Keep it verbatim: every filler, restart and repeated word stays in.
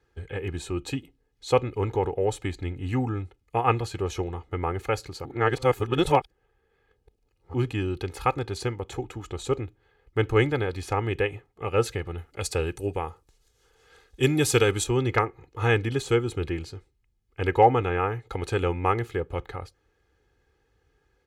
af episode ti. Sådan undgår du overspisning i julen og andre situationer med mange fristelser. Udgivet den trettende december to tusind og sytten, men pointerne er de samme i dag, og redskaberne er stadig brugbare. Inden jeg sætter episoden i gang, har jeg en lille servicemeddelelse. Anne Gormand og jeg kommer til at lave mange flere podcasts.